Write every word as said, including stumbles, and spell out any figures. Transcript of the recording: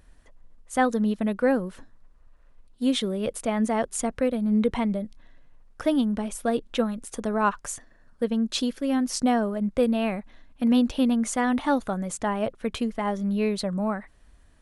seldom even a grove. Usually it stands out separate and independent, clinging by slight joints to the rocks, living chiefly on snow and thin air, and maintaining sound health on this diet for two thousand years or more.